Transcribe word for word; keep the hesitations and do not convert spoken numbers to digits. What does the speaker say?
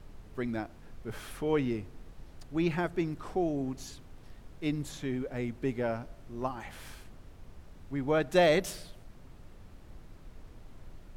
bring that before you. We have been called into a bigger life. We were dead.